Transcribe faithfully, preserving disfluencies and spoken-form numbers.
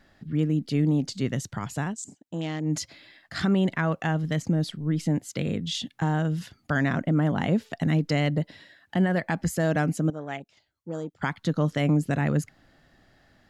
really do need to do this process. And coming out of this most recent stage of burnout in my life, and I did another episode on some of the like really practical things that I was